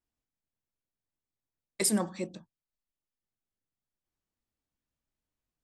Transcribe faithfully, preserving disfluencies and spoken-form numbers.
Es un objeto.